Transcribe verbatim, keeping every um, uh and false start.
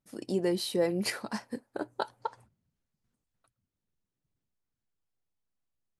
子毅的宣传。